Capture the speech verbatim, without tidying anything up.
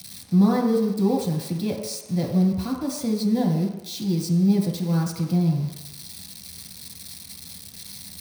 My little daughter forgets that when Papa says no, she is never to ask again.